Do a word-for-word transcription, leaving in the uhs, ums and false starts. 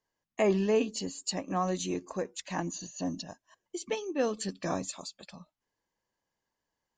A latest technology-equipped cancer center is being built at Guy's Hospital.